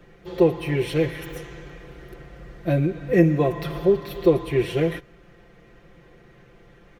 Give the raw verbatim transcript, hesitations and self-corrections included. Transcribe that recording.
tot je zegt en in wat God tot je zegt,